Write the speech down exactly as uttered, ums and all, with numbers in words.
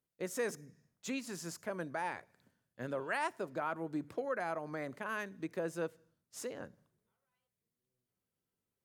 It says Jesus is coming back, and the wrath of God will be poured out on mankind because of sin.